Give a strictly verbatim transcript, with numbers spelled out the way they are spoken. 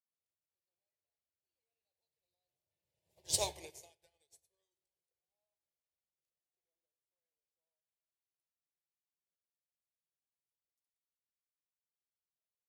I'm just hoping it's not down his throat.